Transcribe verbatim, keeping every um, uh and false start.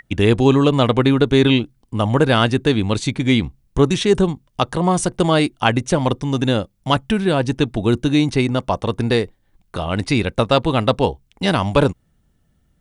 ഇതേപോലുള്ള നടപടിയുടെ പേരിൽ നമ്മുടെ രാജ്യത്തെ വിമർശിക്കുകയും പ്രതിഷേധം അക്രമാസക്തമായി അടിച്ചമർത്തുന്നതിന് മറ്റൊരു രാജ്യത്തെ പുകഴ്ത്തുകയും ചെയ്യുന്ന പത്രത്തിന്റെ കാണിച്ച ഇരട്ടത്താപ്പ് കണ്ടപ്പോ ഞാൻ അമ്പരന്നു.